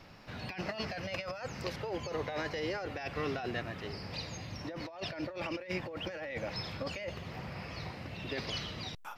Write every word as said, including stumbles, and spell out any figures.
Control करने के बाद उसको ऊपर उठाना चाहिए और बैक रोल डाल देना चाहिए। जब बॉल कंट्रोल हमारे ही कोर्ट में रहेगा। ओके, देखो